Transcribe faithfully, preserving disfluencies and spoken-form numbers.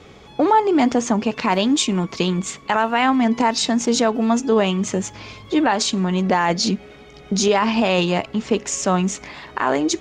Uma alimentação que é carente em nutrientes, ela vai aumentar chances de algumas doenças de baixa imunidade, diarreia, infecções, além de